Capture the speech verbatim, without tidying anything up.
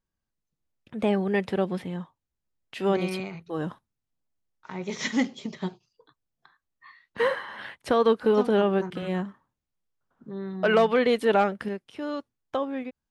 네, 오늘 들어보세요. 주원이 네, 재밌고요. 알겠습니다. 저도 그거 추천 들어볼게요. 감사합니다. 음, 러블리즈랑 그 큐더블유